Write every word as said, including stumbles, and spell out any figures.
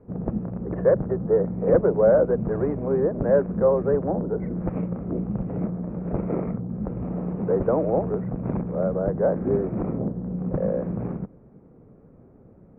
Except that uh, everywhere that the reason we're in there is because they want us. They don't want us. Well, I got to. Uh,